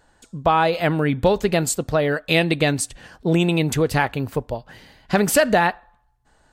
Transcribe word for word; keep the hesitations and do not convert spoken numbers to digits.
by Emery, both against the player and against leaning into attacking football. Having said that,